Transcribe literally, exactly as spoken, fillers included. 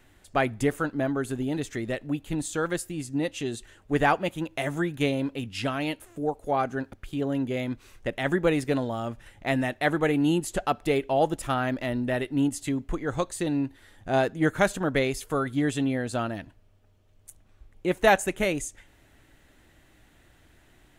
by different members of the industry, that we can service these niches without making every game a giant four-quadrant appealing game that everybody's going to love and that everybody needs to update all the time and that it needs to put your hooks in uh, your customer base for years and years on end. If that's the case,